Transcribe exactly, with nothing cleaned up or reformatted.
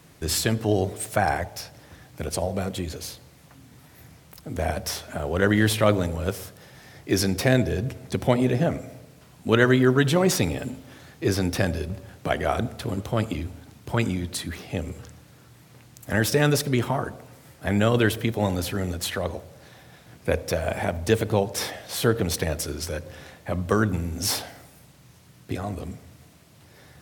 The simple fact that it's all about Jesus. That uh, whatever you're struggling with is intended to point you to him. Whatever you're rejoicing in is intended by God to point you, point you to him. I understand this can be hard. I know there's people in this room that struggle, that uh, have difficult circumstances, that have burdens beyond them.